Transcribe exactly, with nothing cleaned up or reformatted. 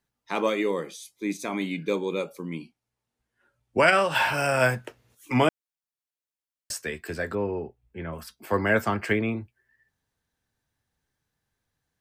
How about yours? Please tell me you doubled up for me. Well, uh, my stay because I go, you know, for marathon training.